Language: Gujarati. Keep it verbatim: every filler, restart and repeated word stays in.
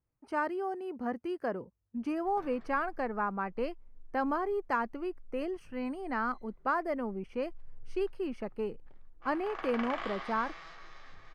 કર્મચારીઓની ભરતી કરો જેઓ વેચાણ કરવા માટે તમારી તાત્વિક તેલ શ્રેણીના ઉત્પાદનો વિશે શીખી શકે અને તેનો પ્રચાર